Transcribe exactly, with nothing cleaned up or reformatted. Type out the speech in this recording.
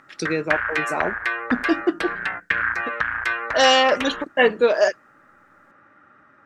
português atualizado. uh, mas, portanto... Uh,